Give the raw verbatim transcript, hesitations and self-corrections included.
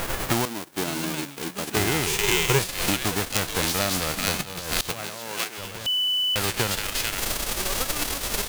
tuvo emoción el, el partido. Sí, siempre. Y tú que estás sembrando hasta esto. Bueno, ilusiones.